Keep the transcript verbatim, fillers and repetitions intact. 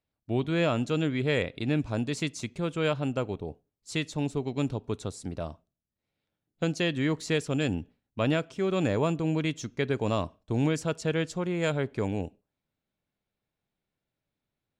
모두의 안전을 위해 이는 반드시 지켜줘야 한다고도 시 청소국은 덧붙였습니다. 현재 뉴욕시에서는 만약 키우던 애완동물이 죽게 되거나 동물 사체를 처리해야 할 경우